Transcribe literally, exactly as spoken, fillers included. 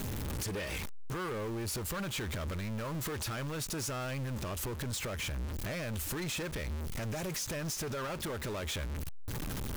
Today, Burrow is a furniture company known for timeless design and thoughtful construction, and free shipping, and that extends to their outdoor collection.